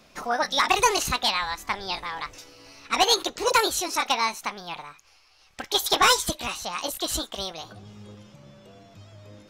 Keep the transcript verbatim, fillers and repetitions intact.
Juego, tío, a ver dónde se ha quedado esta mierda ahora. A ver en qué puta misión se ha quedado esta mierda. Porque es que va y se crashea, es que es increíble.